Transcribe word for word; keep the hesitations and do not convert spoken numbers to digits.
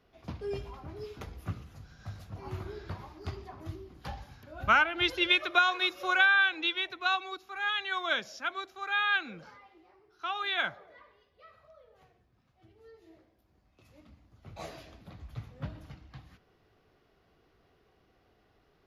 Waarom is die witte bal niet vooraan? Die witte bal moet vooraan, jongens. Hij moet vooraan. Gooien.